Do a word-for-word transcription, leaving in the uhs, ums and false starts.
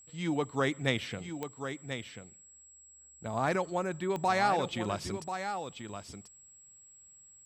you a great nation. You a great nation. Now, I don't want to do a biology lesson. Do a biology lesson.